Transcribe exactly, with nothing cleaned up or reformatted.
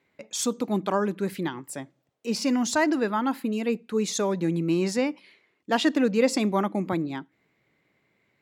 sotto controllo le tue finanze. E se non sai dove vanno a finire i tuoi soldi ogni mese, lasciatelo dire, sei in buona compagnia.